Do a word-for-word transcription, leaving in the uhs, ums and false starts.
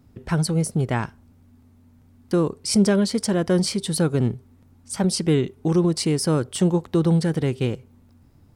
방송했습니다. 또 신장을 시찰하던 시 주석은 삼십 일 우르무치에서 중국 노동자들에게